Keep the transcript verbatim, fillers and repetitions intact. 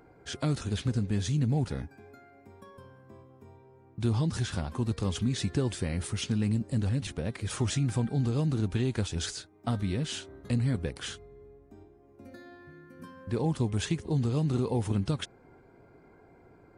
is uitgerust met een benzinemotor. De handgeschakelde transmissie telt vijf versnellingen en de hatchback is voorzien van onder andere brake assist, A B S en airbags. De auto beschikt onder andere over een tax.